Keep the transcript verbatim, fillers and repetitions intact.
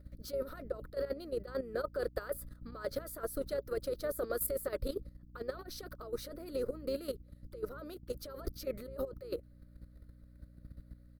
जेव्हा डॉक्टरांनी निदान न करताच माझ्या सासूच्या त्वचेच्या समस्येसाठी अनावश्यक औषधे लिहून दिली तेव्हा मी तिच्यावर चिडले होते.